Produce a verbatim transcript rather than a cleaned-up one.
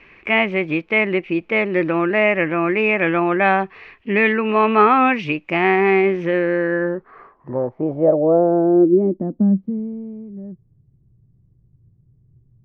Quinze dit-elle, fit-elle, dans l'air, dans l'air, dans là, le loup m'en mange quinze. Le fils du roi vient à passer, le